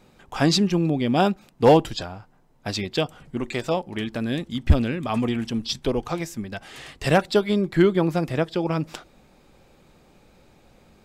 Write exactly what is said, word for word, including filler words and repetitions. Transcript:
관심 종목에만 넣어두자. 아시겠죠? 이렇게 해서 우리 일단은 이 편을 마무리를 좀 짓도록 하겠습니다. 대략적인 교육 영상 대략적으로 한